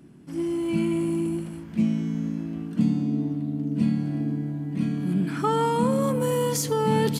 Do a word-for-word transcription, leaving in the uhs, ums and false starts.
When home is what